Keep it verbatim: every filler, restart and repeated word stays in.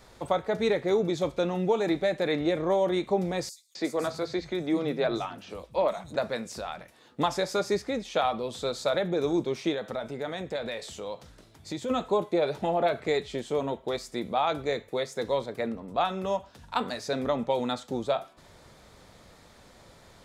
far capire che Ubisoft non vuole ripetere gli errori commessi con Assassin's Creed Unity al lancio. Ora, da pensare, ma se Assassin's Creed Shadows sarebbe dovuto uscire praticamente adesso, si sono accorti ad ora che ci sono questi bug e queste cose che non vanno? A me sembra un po' una scusa